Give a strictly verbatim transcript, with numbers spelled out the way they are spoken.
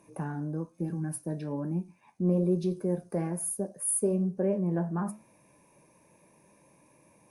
aspettando per una stagione nell'Egittertes sempre nella massima